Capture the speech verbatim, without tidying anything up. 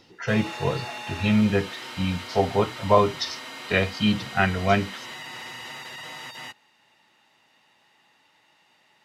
Trifle to him that he forgot about the heat and went